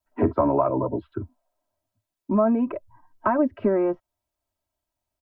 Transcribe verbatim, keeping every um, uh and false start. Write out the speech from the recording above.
Hits on a lot of levels, too. Monique, I was curious.